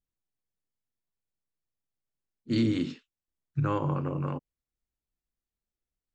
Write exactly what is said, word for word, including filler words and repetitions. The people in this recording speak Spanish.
Y no, no, no.